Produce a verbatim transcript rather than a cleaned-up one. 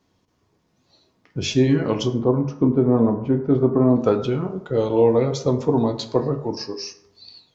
Així, els entorns contenen objectes d'aprenentatge que alhora estan formats per recursos.